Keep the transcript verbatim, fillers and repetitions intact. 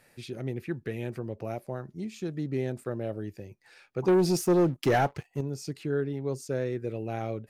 You should, I mean, if you're banned from a platform, you should be banned from everything. But there was this little gap in the security, we'll say, that allowed